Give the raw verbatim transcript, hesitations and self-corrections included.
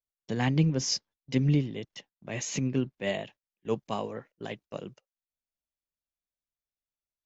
The landing was dimly lit by a single bare, low-power light bulb.